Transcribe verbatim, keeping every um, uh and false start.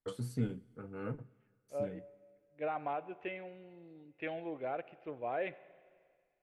Gosto sim. Aham. Ah, e Sim. Gramado tem um, tem um lugar que tu vai.